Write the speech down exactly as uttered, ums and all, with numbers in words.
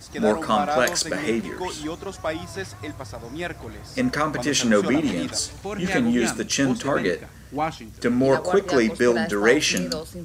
more complex behaviors. In competition obedience, you can use the chin target to more quickly build duration